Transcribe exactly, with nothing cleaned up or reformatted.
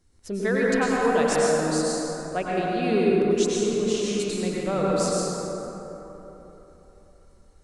Some very tough wood, I suppose, like the yew which the English used to make bows.